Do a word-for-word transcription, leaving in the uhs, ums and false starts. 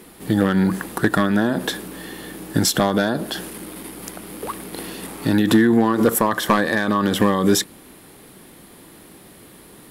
You go and click on that, install that, and you do want the Foxfi add-on as well. This